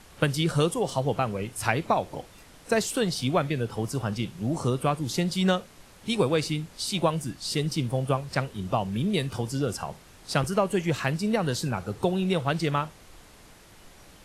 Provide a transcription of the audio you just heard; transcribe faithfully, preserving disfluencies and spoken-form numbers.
本集合作好伙伴为财报狗。在瞬息万变的投资环境，如何抓住先机呢？低轨卫星、矽光子、先进封装将引爆明年投资热潮。想知道最具含金量的是哪个供应链环节吗？